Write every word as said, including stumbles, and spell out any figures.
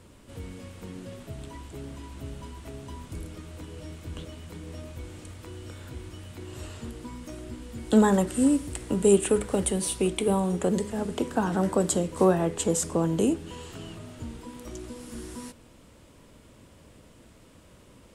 మనకి బీట్రూట్ కొంచెం స్వీట్గా ఉంటుంది కాబట్టి కారం కొంచెం ఎక్కువ యాడ్ చేసుకోండి.